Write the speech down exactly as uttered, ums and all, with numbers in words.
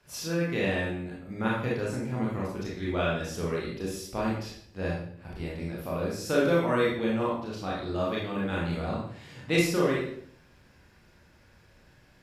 So again, Maka doesn't come across particularly well in this story, despite the happy ending that follows. So don't worry, we're not just like loving on Emmanuel. This story